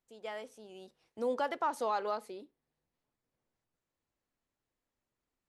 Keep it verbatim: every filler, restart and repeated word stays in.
Sí, ya decidí. ¿Nunca te pasó algo así?